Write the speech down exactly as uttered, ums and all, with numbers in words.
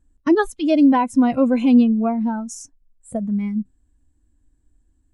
"I must be getting back to my overhanging warehouse," said the man.